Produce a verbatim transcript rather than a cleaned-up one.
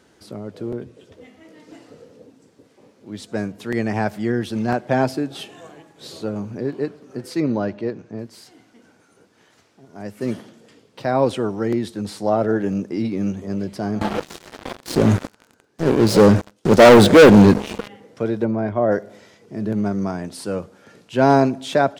Sorry to it. We spent three and a half years in that passage, so it, it, it seemed like it. It's, I think cows were raised and slaughtered and eaten in the time. So it was, uh, well, that was good, and it put it in my heart and in my mind. So John chapter